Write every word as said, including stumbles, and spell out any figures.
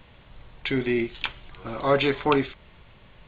to the uh, R J forty